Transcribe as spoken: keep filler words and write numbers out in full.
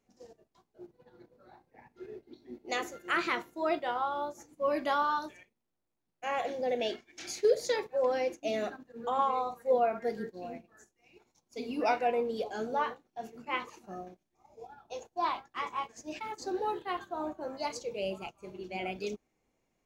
Now, since I have four dolls, four dolls, I'm going to make two surfboards and all four boogie boards. So you are going to need a lot of craft foam. In fact, I actually have some more craft foam from yesterday's activity that I didn't.